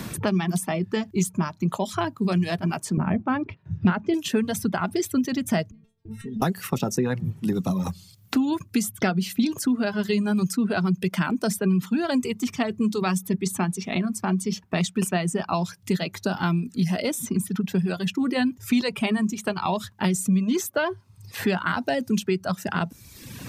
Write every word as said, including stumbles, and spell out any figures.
An meiner Seite ist Martin Kocher, Gouverneur der Nationalbank. Martin, schön, dass du da bist und dir die Zeit nimmst. Vielen Dank, Frau Staatssekretärin, liebe Barbara. Du bist, glaube ich, vielen Zuhörerinnen und Zuhörern bekannt aus deinen früheren Tätigkeiten. Du warst ja bis zwanzig einundzwanzig beispielsweise auch Direktor am I H S, Institut für höhere Studien. Viele kennen dich dann auch als Minister für Arbeit und später auch für Arbeit